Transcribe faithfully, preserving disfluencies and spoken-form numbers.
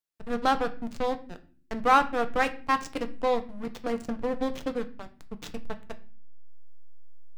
but her lover consoled her, and brought her a bright basket of gold in which lay some oval sugar plums which she partook.